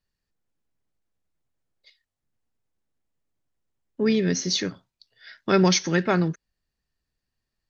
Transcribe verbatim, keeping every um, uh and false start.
Oui, bah, c'est sûr. Ouais, moi, je pourrais pas non plus.